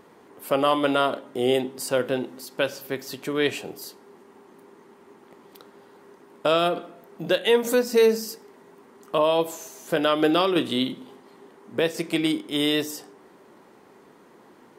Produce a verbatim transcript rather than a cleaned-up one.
phenomena in certain specific situations. Uh, the emphasis of phenomenology basically is